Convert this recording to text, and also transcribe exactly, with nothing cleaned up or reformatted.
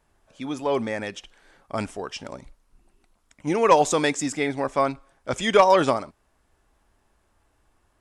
He was load managed, unfortunately. You know what also makes these games more fun? A few dollars on him.